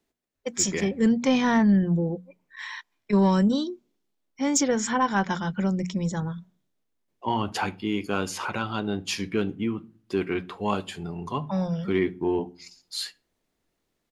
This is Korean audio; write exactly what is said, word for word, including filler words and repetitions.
그치, 이제 그게. 은퇴한 뭐 요원이 현실에서 살아가다가 그런 느낌이잖아. 어, 자기가 사랑하는 주변 이웃들을 도와주는 거, 어, 그리고